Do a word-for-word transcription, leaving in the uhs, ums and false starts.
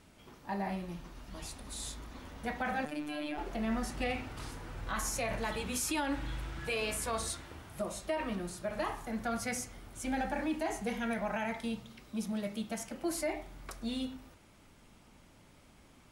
a la N más dos. De acuerdo al criterio, tenemos que hacer la división de esos dos términos, ¿verdad? Entonces, si me lo permites, déjame borrar aquí mis muletitas que puse y